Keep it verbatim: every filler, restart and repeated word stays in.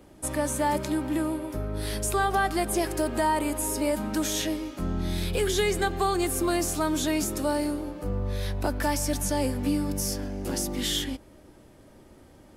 Сказать люблю, слова для тех, кто дарит свет души. Их жизнь наполнит смыслом жизнь твою. Пока сердца их бьются, поспеши.